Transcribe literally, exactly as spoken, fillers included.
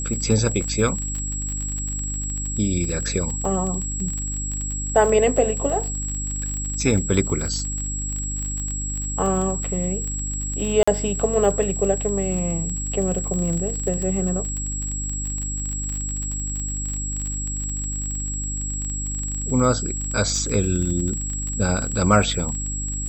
ciencia ficción y de acción. Ah, ok. ¿También en películas? Sí, en películas. Ah, ok. Y así como una película que me, que me recomiendes de ese género. Uno es, es el The, The Martian.